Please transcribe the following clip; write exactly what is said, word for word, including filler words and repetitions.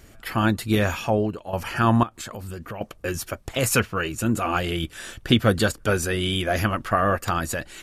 trying to get a hold of how much of the drop is for passive reasons, that is people are just busy, they haven't prioritised it,